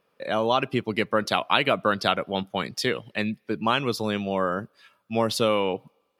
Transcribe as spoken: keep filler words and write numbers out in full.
a lot of people get burnt out. I got burnt out at one point too. And, but mine was only more, more so